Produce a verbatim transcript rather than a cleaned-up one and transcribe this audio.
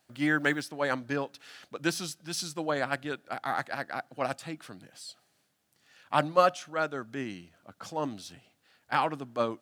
geared. Maybe it's the way I'm built. But this is this is the way I get, I, I, I, what I take from this. I'd much rather be a clumsy, out of the boat,